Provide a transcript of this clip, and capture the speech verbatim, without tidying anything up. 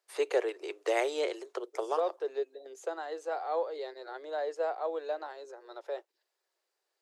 الفكر الإبداعية اللي أنت بتطلعها. بالظبط اللي الإنسان عايزها أو يعني العميل عايزها أو اللي أنا عايزها، ما أنا فاهم.